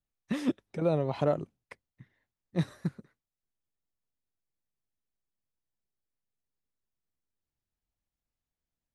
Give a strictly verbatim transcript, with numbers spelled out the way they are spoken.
كده انا بحرق لك.